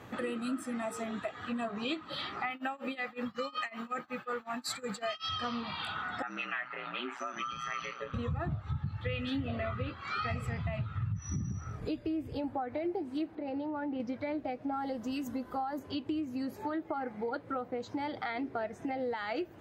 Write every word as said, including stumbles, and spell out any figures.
trainings in a center in a week, and now we have improved and more people wants to join come come in our training, so we decided to give a training in a week twice a time. It is important to give training on digital technologies because it is useful for both professional and personal life.